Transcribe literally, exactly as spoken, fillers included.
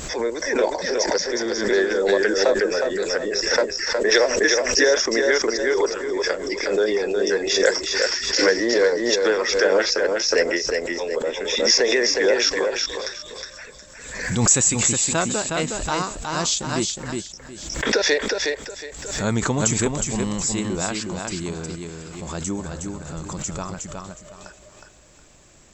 Faut m'écouter, non, c'est parce que on appelle ça mais j'ai rajouté un petit H au milieu, au milieu, voilà, je vais faire un petit clin d'œil à nos amis chers qui m'a dit, je peux rajouter un H, c'est un H, c'est un G. Donc voilà, je me suis distingué avec le H, quoi. Donc ça s'écrit Fab, F A H B. Tout à fait, tout à fait, tout à fait. Ah, mais comment ah, tu mais fais comment pour prononcer le H quand tu es en radio, radio, quand tu parles, tu parles.